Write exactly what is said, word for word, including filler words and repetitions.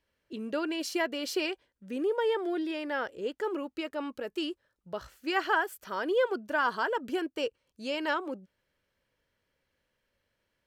इण्डोनेशियादेशे विनिमयमूल्येन एकं रूप्यकं प्रति बह्व्यः स्थानीयमुद्राः लभ्यन्ते, येन मुद्राविनिमयव्यवस्था सुलभा जाता।